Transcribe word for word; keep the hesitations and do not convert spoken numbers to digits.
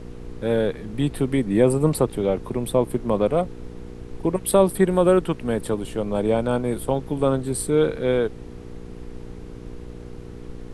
e, B iki B yazılım satıyorlar kurumsal firmalara. Kurumsal firmaları tutmaya çalışıyorlar. Yani hani son kullanıcısı e,